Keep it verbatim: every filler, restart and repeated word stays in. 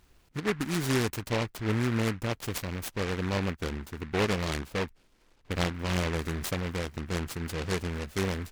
It would be easier to talk to a new-made duchess on a spur of the moment than to the borderline folk without violating some of their conventions or hurting their feelings.